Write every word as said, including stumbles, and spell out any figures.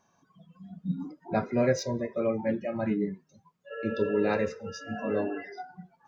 Las flores son de color verde amarillento y tubulares con cinco lóbulos.